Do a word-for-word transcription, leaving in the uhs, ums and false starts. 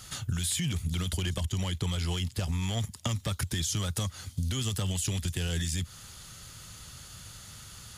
Le sud de notre département étant majoritairement impacté. Ce matin, deux interventions ont été réalisées.